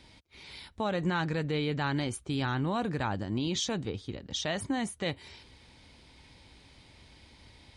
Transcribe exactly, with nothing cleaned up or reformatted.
Pored nagrade jedanaesti januar grada Niša dve hiljade šesnaeste.